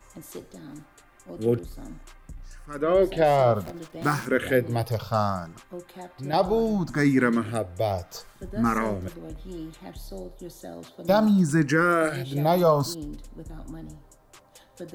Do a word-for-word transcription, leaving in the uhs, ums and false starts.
فدا کرد بهر خدمت خلق، نبود غیر محبت مرام. دمی ز جهد نیاست